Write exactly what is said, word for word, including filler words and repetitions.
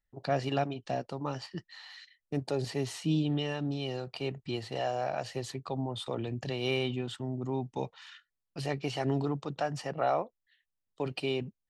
casi la mitad o más. Entonces sí me da miedo que empiece a hacerse como solo entre ellos, un grupo, o sea, que sean un grupo tan cerrado, porque